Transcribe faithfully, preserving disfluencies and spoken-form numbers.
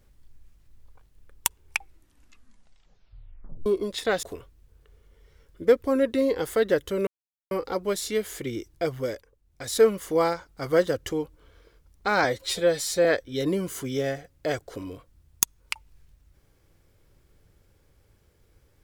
Nkyerɛko. Bepɔ no din Afagyato no abɔseɛ firi ɛwɔ asɛmfua Avagyato a ɛkyerɛ sɛ yɛne mfuyɛ ɛko mu.